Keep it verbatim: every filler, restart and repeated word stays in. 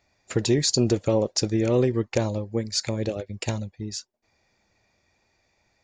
Produced and developed to the early Rogallo wing skydiving canopies.